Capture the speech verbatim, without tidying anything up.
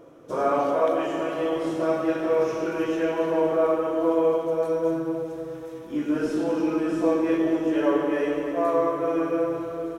Spraw, abyśmy nieustannie troszczyli się o dobra duchowe i wysłużyli sobie udział jej chwały.